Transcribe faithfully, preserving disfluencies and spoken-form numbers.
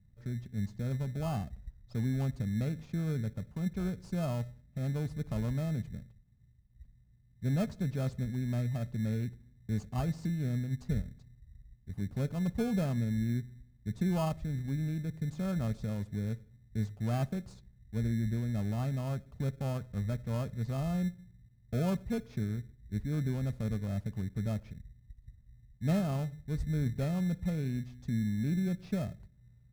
instead of a block. So we want to make sure that the printer itself handles the color management. The next adjustment we may have to make is I C M intent. If we click on the pull-down menu, the two options we need to concern ourselves with is graphics, whether you're doing a line art, clip art, or vector art design, or picture if you're doing a photographic reproduction. Now, let's move down the page to Media Check.